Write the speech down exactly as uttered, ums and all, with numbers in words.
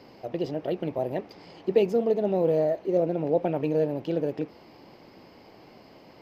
அப்ளிகேஷனை ட்ரை பண்ணி பாருங்கள். இப்போ எக்ஸாம்பிளுக்கு நம்ம ஒரு இதை வந்து நம்ம ஓப்பன் அப்படிங்கிறத நம்ம கீழே இருக்கிற கிளிக்